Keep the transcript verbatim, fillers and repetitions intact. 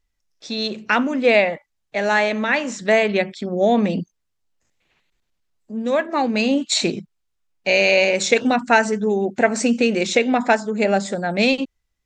que a mulher ela é mais velha que o homem, normalmente é, chega uma fase do, para você entender, chega uma fase do relacionamento